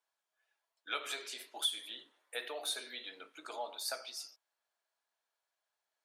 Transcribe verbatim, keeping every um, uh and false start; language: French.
L'objectif poursuivi est donc celui d'une plus grande simplicité.